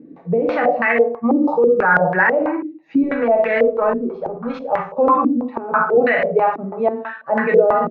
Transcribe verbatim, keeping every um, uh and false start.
welcher Teil muss Rücklage bleiben. Viel mehr Geld sollte ich auch nicht auf Kontoguthaben oder in der von mir angedeuteten